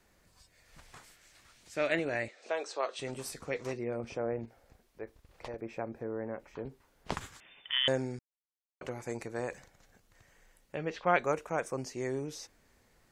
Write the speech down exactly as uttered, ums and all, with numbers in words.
So anyway, thanks for watching. Just a quick video showing the Kirby shampoo in action. Um, what do I think of it? Um, it's quite good, quite fun to use.